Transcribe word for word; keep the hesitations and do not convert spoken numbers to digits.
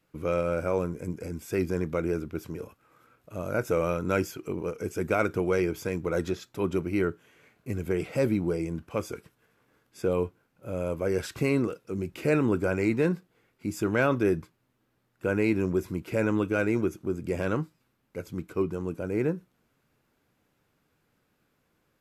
of uh, hell and, and, and saves anybody who has a bris milah. Uh, that's a, a nice, uh, it's a Gadata way of saying what I just told you over here in a very heavy way in the Pasuk. So, Vayashkein Mikenim L'Gan Eden, he surrounded Gan Eden with Mikenim L'Gan Eden, with, with Gehenim. That's Mikodem L'Gan Eden.